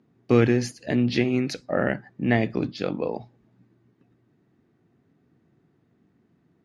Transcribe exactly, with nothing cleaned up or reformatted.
Buddhists and Jains are negligible.